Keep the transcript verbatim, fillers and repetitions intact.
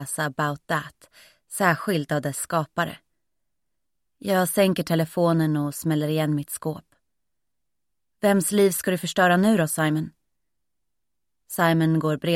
läsa about that, särskilt av dess skapare. Jag sänker telefonen och smäller igen mitt skåp. Vems liv ska du förstöra nu då, Simon? Simon går bredvid